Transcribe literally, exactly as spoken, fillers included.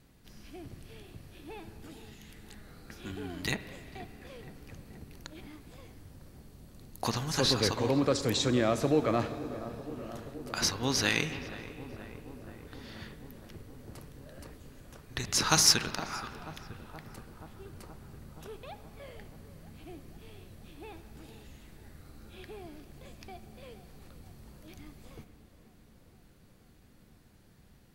で、子供たちと遊ぼう。外で子供たちと一緒に遊ぼうかな。遊ぼうぜ。レッツハッスルだ。